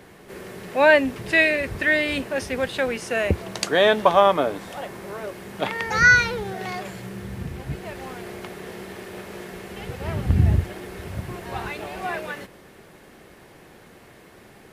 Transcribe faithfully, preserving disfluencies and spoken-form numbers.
One, two, three. Let's see, what shall we say? Grand Bahamas. What a group.